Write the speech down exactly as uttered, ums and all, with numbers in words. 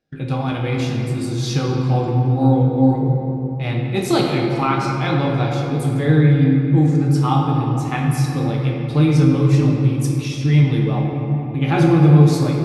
Adult Animations, there's a show called Moral Orel, and it's like a classic. I love that show. It's very over the top and intense, but like it plays emotional beats extremely well. Like it has one of the most like